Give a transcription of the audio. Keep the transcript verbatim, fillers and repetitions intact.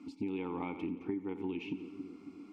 was newly arrived in pre-revolution.